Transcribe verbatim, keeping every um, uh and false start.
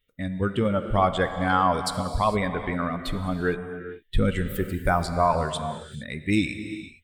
And we're doing a project now that's going to probably end up being around two hundred thousand dollars, two hundred fifty thousand dollars in, in A V.